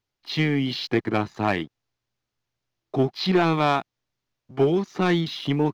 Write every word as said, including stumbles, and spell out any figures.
注意してください。こちらは、防災しも